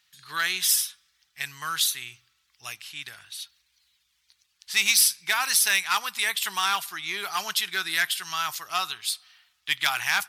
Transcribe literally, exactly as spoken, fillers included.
grace and mercy like he does. See, he's, God is saying, I went the extra mile for you. I want you to go the extra mile for others. Did God have